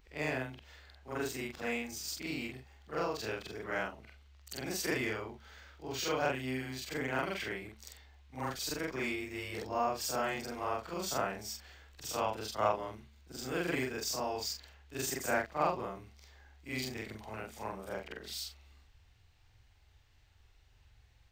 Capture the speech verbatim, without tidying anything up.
and what is the plane's speed relative to the ground. In this video, we'll show how to use trigonometry, more specifically the law of sines and law of cosines, to solve this problem. This is another video that solves this exact problem using the component form of vectors.